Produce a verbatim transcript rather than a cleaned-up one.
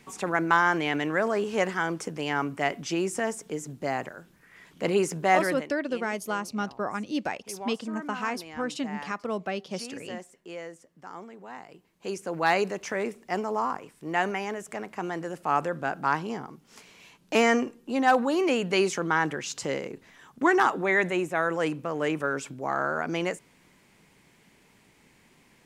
It's to remind them and really hit home to them that Jesus is better. That he's better also, a third of the rides last month were on e-bikes, making that the highest proportion in Capitol bike history. Jesus is the only way. He's the way, the truth, and the life. No man is going to come unto the Father but by him. And, you know, we need these reminders too. We're not where these early believers were. I mean, it's